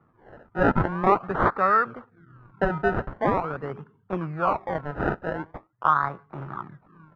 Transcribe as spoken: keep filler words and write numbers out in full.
You cannot disturbed or disquieted in whatever state I am.